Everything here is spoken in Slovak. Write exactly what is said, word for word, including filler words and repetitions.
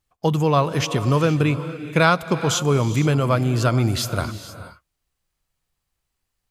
Odvolal ešte v novembri, krátko po svojom vymenovaní za ministra.